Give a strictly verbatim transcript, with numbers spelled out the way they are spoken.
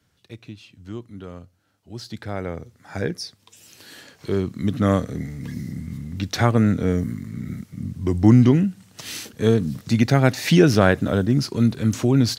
eckig wirkender, rustikaler Hals äh, mit einer äh, Gitarrenbebundung. Äh, äh, die Gitarre hat vier Saiten allerdings und empfohlen ist